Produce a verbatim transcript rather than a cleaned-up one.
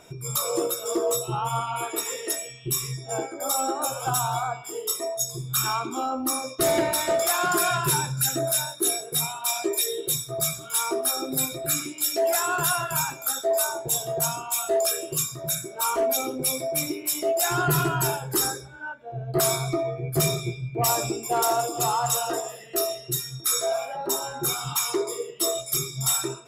नाम मुक्ति